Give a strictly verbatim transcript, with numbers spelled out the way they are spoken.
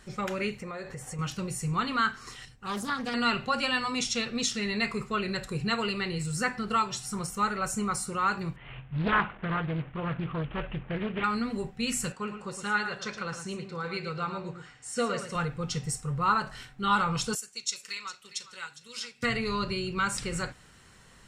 u favoritima i utiscima, što mislim o njima. Znam da je Noel podijeljeno mišljenje, neko ih voli, netko ih ne voli. Meni je izuzetno drago što sam ostvarila s njima suradnju. Jako se radim isprobati njihove četkice ljudi. Ja ne mogu pisati koliko sam ja čekala snimiti ovaj video da mogu sve ove stvari početi isprobavati. Naravno, što se tiče krema, tu će trebati duži period i maske za...